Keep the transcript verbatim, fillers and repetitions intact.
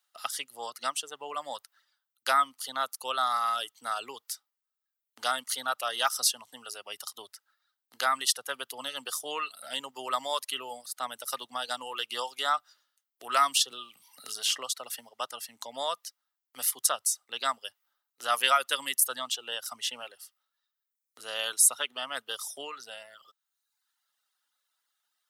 הכי גבוהות, גם שזה באולמות, גם מבחינת כל ההתנהלות, גם מבחינת היחס שנותנים לזה בהתאחדות, גם להשתתף בטורנירים בחול, היינו באולמות, כאילו, סתם את אחת דוגמה, הגענו לגיאורגיה, אולם של איזה שלושת אלפים, ארבעת אלפים קומות, מפוצץ לגמרי. זה אווירה יותר מאצטדיון של חמישים אלף. זה לשחק באמת בחול, זה